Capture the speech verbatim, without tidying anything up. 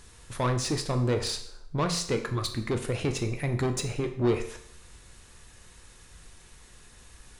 If I insist on this, my stick must be good for hitting and good to hit with.